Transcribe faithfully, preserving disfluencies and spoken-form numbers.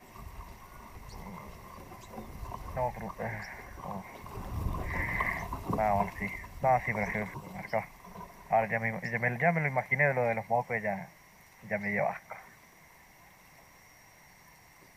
No, pero... Eh, oh. Vamos, sí. No, sí, pero sí, marcó. Ahora ya me, ya, me, ya me lo imaginé de lo de los mocos y ya, ya me dio asco.